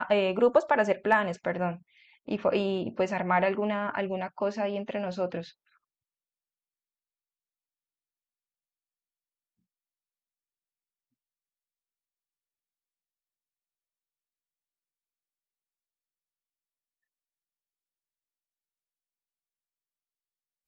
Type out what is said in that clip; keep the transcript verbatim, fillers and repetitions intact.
eh, grupos para hacer planes, perdón, y, fo- y pues armar alguna, alguna cosa ahí entre nosotros.